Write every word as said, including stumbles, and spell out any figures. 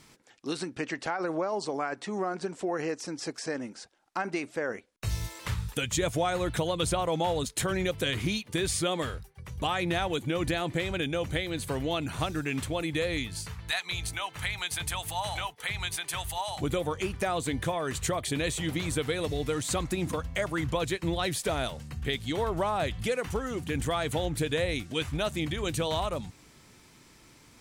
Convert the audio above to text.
Losing pitcher Tyler Wells allowed two runs and four hits in six innings. I'm Dave Ferry. The Jeff Weiler Columbus Auto Mall is turning up the heat this summer. Buy now with no down payment and no payments for one hundred twenty days. That means no payments until fall. No payments until fall. With over eight thousand cars, trucks, and S U Vs available, there's something for every budget and lifestyle. Pick your ride, get approved, and drive home today with nothing due until autumn.